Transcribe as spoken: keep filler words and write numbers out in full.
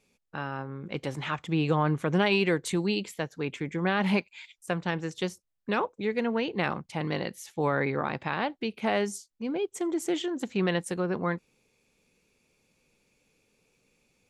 Um, it doesn't have to be gone for the night or two weeks. That's way too dramatic. Sometimes it's just, nope, you're going to wait now ten minutes for your iPad because you made some decisions a few minutes ago that weren't